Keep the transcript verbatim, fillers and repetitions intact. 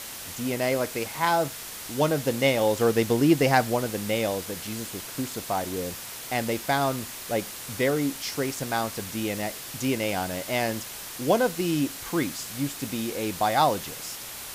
D N A. Like, they have one of the nails, or they believe they have one of the nails that Jesus was crucified with, and they found, like, very trace amounts of D N A, D N A on it. And one of the priests used to be a biologist,